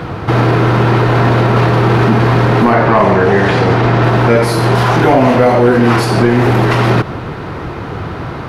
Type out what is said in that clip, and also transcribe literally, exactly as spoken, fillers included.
micrometer here, so that's going about where it needs to be.